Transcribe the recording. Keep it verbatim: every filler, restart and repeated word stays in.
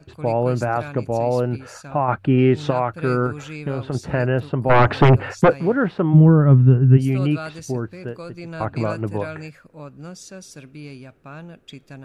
Baseball and basketball and hockey, soccer, you know, some tennis, some boxing. But what are some more of the, the unique sports that, that you talk about in the book?